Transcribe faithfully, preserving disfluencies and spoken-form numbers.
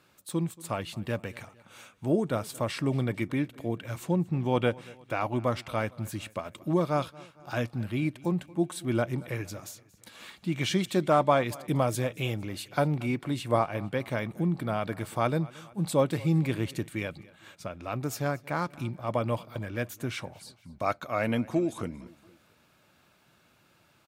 Zunftzeichen der Bäcker. Wo das verschlungene Gebildbrot erfunden wurde, darüber streiten sich Bad Urach, Altenried und Buxwiller im Elsass. Die Geschichte dabei ist immer sehr ähnlich. Angeblich war ein Bäcker in Ungnade gefallen und sollte hingerichtet werden. Sein Landesherr gab ihm aber noch eine letzte Chance. Back einen Kuchen.